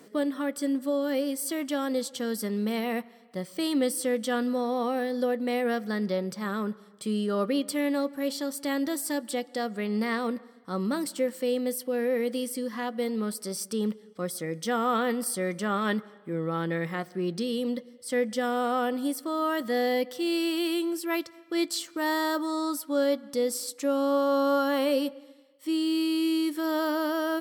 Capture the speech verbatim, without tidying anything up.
one heart and voice, Sir John is chosen Mayor, the famous Sir John Moore, Lord Mayor of London town. To your eternal praise shall stand a subject of renown, amongst your famous worthies who have been most esteemed. For Sir John, Sir John, your honor hath redeemed. Sir John, he's for the king's right, which rebels would destroy. Viva